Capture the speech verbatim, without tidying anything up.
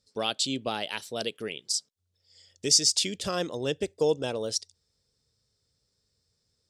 brought to you by Athletic Greens. This is two-time Olympic gold medalist